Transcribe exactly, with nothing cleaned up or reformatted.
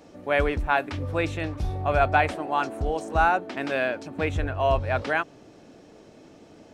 where we've had the completion of our basement one floor slab and the completion of our ground.